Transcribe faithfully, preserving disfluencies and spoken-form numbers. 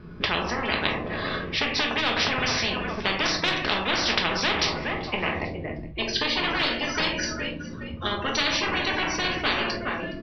two thousand eleven. Should be option C. That is fifth August two thousand eleven. Next question number eighty-six. Uh, potassium beta sulfide